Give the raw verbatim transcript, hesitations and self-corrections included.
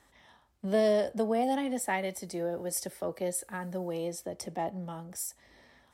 The, the way that I decided to do it was to focus on the ways that Tibetan monks